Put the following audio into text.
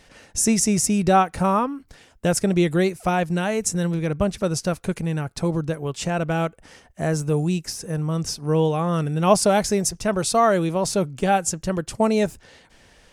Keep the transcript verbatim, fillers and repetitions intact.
C C C dot com. That's going to be a great five nights. And then we've got a bunch of other stuff cooking in October that we'll chat about as the weeks and months roll on. And then also actually in September, sorry, we've also got September twentieth.